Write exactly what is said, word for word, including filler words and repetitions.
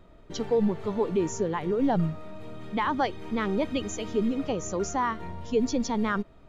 cho cô một cơ hội để sửa lại lỗi lầm. Đã vậy, nàng nhất định sẽ khiến những kẻ xấu xa, khiến trên cha nam